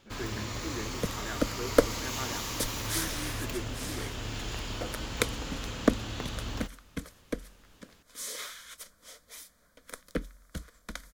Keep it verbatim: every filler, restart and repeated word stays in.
对人对人力考量和可开发量，中居世界第一位。